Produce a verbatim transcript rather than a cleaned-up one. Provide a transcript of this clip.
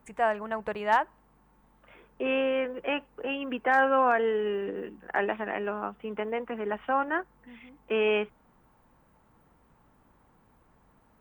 ¿Visita de alguna autoridad? Eh, he, he invitado al, a, las, a los intendentes de la zona. Uh-huh. eh,